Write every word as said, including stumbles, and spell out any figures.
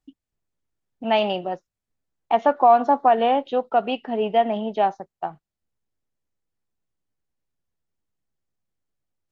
नहीं नहीं, बस। ऐसा कौन सा फल है जो कभी खरीदा नहीं जा सकता?